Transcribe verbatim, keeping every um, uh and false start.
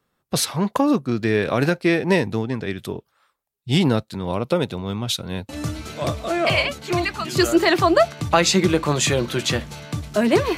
あ、さん家族であれだけね同年代いるといいなっていうのを改めて思いましたね。Eee, kiminle konuşuyorsun telefonda? Ayşegül'le konuşuyorum Tuğçe. Öyle mi?